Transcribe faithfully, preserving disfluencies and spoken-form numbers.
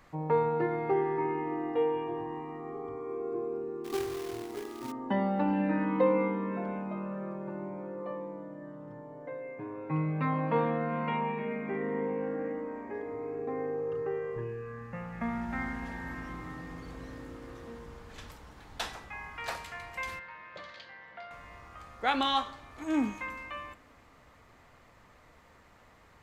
Grandma! Mm.